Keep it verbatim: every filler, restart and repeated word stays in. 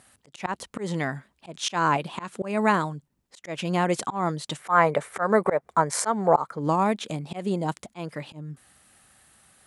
The trapped prisoner had shied halfway around, stretching out his arms to find a firmer grip on some rock large and heavy enough to anchor him.